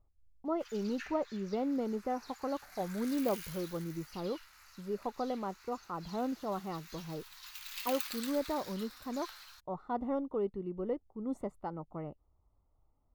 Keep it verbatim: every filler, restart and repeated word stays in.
মই এনেকুৱা ইভেণ্ট মেনেজাৰসকলক সমূলি লগ ধৰিব নিবিচাৰোঁ যিসকলে মাত্ৰ সাধাৰণ সেৱাহে আগবঢ়ায় আৰু কোনো এটা অনুষ্ঠানক অসাধাৰণ কৰি তুলিবলৈ কোনো চেষ্টা নকৰে।